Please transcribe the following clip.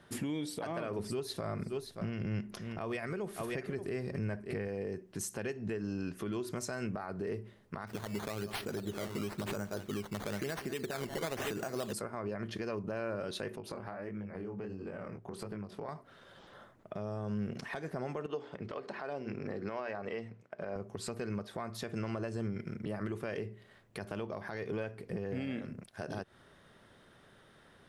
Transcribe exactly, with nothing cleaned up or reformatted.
فلوس حتى لو اه بفلوس. ف فلوس ف م- م. او يعملوا في او فكره يعملوا ايه انك ايه آه، تسترد الفلوس مثلا بعد ايه، معاك لحد شهر تسترد فيها الفلوس مثلا. فلوس مثلا في ناس كتير بتعمل كده، بس الاغلب بصراحه ما بيعملش كده، وده شايفه بصراحه عيب من عيوب الكورسات المدفوعه. أم، حاجة كمان برضو انت قلت حالا ان هو يعني ايه، آه، كورسات المدفوعة انت شايف ان هم لازم يعملوا فيها ايه، كتالوج او حاجة يقول لك آه، امم هت-